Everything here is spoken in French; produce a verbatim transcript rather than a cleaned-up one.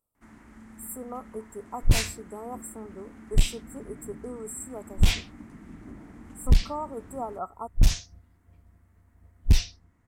Ses mains étaient attachées derrière son dos et ses pieds étaient eux aussi attachés. Son corps était alors attaché.